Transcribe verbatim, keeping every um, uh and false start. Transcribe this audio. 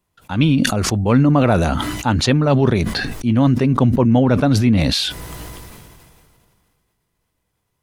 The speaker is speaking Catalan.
A mi, el futbol no m'agrada, em sembla avorrit i no entenc com pot moure tants diners.